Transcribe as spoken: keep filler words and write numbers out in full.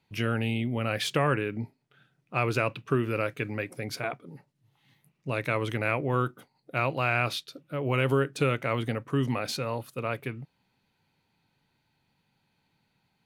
journey, when I started, I was out to prove that I could make things happen. Like I was going to outwork, outlast, whatever it took. I was going to prove myself that I could